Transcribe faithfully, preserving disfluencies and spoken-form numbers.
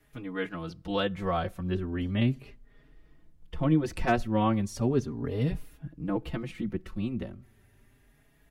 from the original is bled dry from this remake. Tony was cast wrong and so was Riff. No chemistry between them.